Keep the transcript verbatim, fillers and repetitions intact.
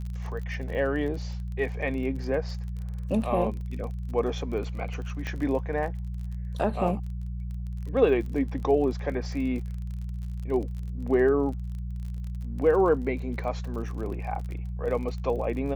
friction areas, if any, exist. Okay. Um, you know, what are some of those metrics we should be looking at? Okay. Um, really, the, the goal is kind of see, you know, where where we're making customers really happy, right? Almost delighting